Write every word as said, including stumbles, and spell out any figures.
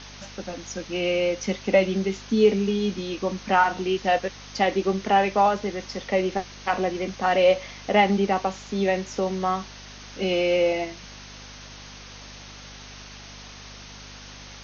penso che cercherei di investirli, di comprarli, cioè, per, cioè di comprare cose per cercare di farla diventare rendita passiva, insomma. E